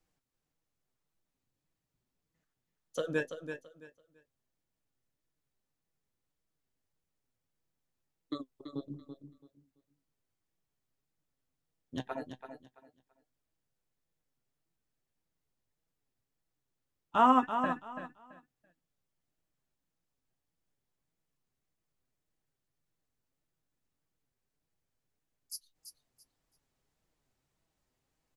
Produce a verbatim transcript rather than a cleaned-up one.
Tabii, tabii, tabii, tabii. Hı, hı, hı, hı. Yani, yani. Aa, evet, evet.